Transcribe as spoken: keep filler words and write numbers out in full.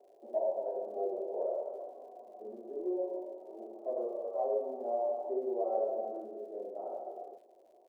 In this video, we cover how we now stabilize and reach the same time.